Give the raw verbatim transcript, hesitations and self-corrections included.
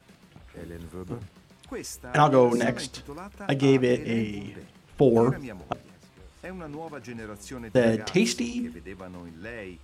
And I'll go next. I gave it a four. The Tasty